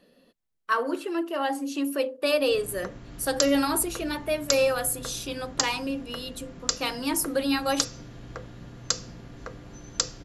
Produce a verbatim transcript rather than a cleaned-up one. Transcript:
A última que eu assisti foi Teresa. Só que eu já não assisti na T V, eu assisti no Prime Video, porque a minha sobrinha gosta